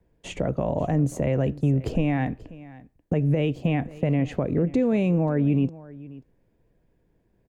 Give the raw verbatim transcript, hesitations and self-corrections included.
struggle and say like, you can't, like they can't finish what you're doing, or you need